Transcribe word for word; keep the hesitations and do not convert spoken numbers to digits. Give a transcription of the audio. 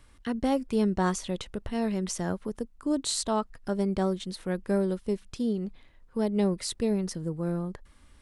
I begged the ambassador to prepare himself with a good stock of indulgence for a girl of fifteen who had no experience of the world.